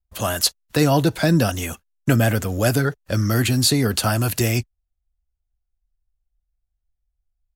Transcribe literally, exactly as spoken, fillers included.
plants. They all depend on you. No matter the weather, emergency, or time of day,